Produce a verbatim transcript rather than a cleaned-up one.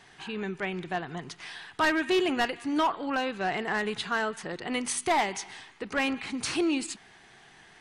human brain development by revealing that it's not all over in early childhood, and instead the brain continues to